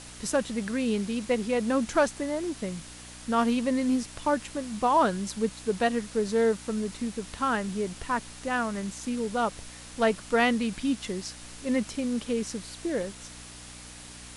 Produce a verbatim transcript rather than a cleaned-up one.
to such a degree, indeed, that he had no trust in anything, not even in his parchment bonds, which, the better to preserve from the tooth of time, he had packed down and sealed up, like brandy peaches, in a tin case of spirits.